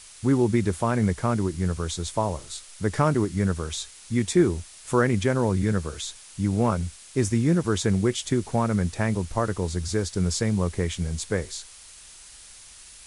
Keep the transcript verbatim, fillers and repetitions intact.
We will be defining the conduit universe as follows. The conduit universe, U two, for any general universe, U one, is the universe in which two quantum entangled particles exist in the same location in space.